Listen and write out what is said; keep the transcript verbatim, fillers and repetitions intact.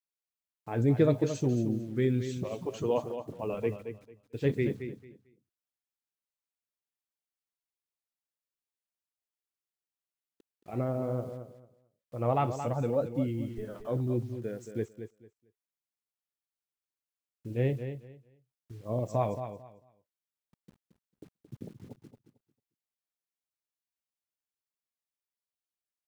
عايزين كده نخش بنش ولا نخش ظهر ولا رجل؟ انت شايف ايه؟ انا انا بلعب الصراحه دلوقتي ارنولد سبليت. ليه؟ اه صعب.